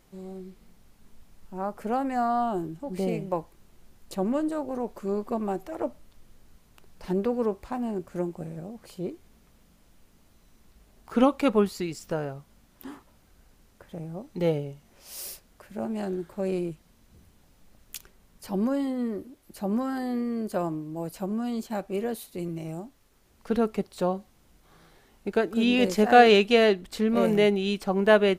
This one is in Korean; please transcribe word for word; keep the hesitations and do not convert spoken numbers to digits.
음. 아, 그러면 혹시 네. 뭐 전문적으로 그것만 따로 단독으로 파는 그런 거예요, 혹시? 그렇게 볼 수 있어요. 그래요? 네. 그러면 거의 전문, 전문점, 뭐 전문샵 이럴 수도 있네요. 그렇겠죠. 그러니까 이 근데 제가 사이, 얘기할 질문 예, 낸 이 정답에